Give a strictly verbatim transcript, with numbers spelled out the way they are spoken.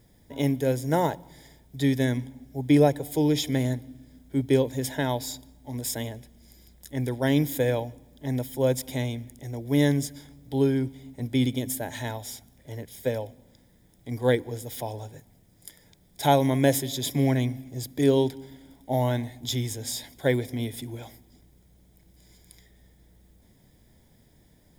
and does not do them will be like a foolish man who built his house on the sand. And the rain fell, and the floods came, and the winds blew and beat against that house, and it fell, and great was the fall of it. The title of my message this morning is Build on Jesus. Pray with me if you will.